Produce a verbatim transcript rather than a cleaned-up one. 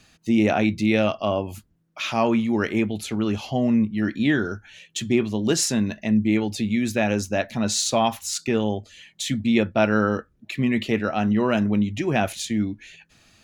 the idea of how you were able to really hone your ear to be able to listen and be able to use that as that kind of soft skill to be a better communicator on your end when you do have to